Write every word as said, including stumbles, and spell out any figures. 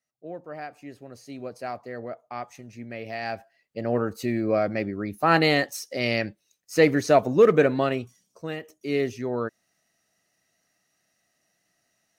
or perhaps you just want to see what's out there, what options you may have in order to uh, maybe refinance and save yourself a little bit of money, Clint is your